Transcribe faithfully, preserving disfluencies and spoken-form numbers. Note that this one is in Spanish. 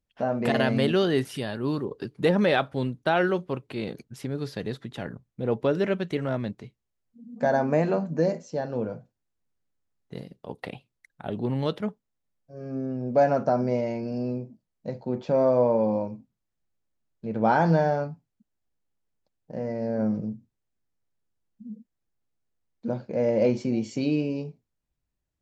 También, Caramelo de cianuro. Déjame apuntarlo porque sí me gustaría escucharlo. ¿Me lo puedes repetir nuevamente? caramelos de cianuro. De- ok. ¿Algún otro? Mm, bueno, también escucho Nirvana, em, los eh, A C/D C.